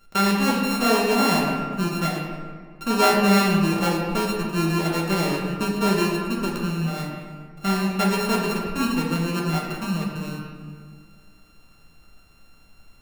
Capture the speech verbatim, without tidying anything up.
I hope so well, he said. He recommended the old pastry the other day before this people came here, and I recorded the pieces and they would not come with me.